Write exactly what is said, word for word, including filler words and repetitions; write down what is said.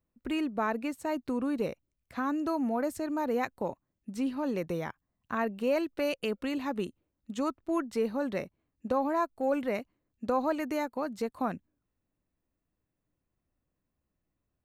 April ᱵᱟᱨᱜᱮᱥᱟᱭ ᱛᱩᱨᱩᱭ ᱨᱮ ᱠᱷᱟᱱ ᱫᱚ ᱢᱚᱬᱮ ᱥᱮᱨᱢᱟ ᱨᱮᱭᱟᱜ ᱠᱚ ᱡᱤᱦᱚᱞ ᱞᱮᱫᱮᱭᱟ ᱟᱨ ᱜᱮᱞ ᱯᱮ ᱮᱯᱨᱤᱞ ᱦᱟᱹᱵᱤᱡ ᱡᱳᱫᱷᱯᱩᱨ ᱡᱮᱦᱚᱞ ᱨᱮ ᱫᱚᱦᱲᱟ ᱠᱳᱞ ᱨᱮ ᱫᱚᱦᱚ ᱞᱮᱫᱮᱭᱟ ᱠᱚ ᱡᱮᱠᱷᱚᱱ